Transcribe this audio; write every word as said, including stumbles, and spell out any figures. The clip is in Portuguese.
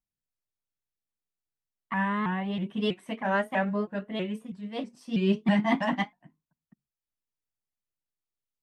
Ah, ele queria que você calasse a boca para ele se divertir.